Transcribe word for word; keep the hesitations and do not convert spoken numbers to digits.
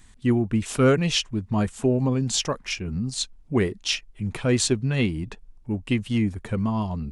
You will be furnished with my formal instructions, which, in case of need, will give you the command.